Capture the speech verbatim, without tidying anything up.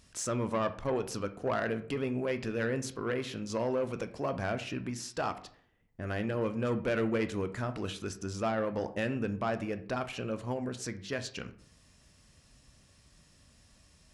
Some of our poets have acquired of giving way to their inspirations all over the clubhouse should be stopped, and I know of no better way to accomplish this desirable end than by the adoption of Homer's suggestion.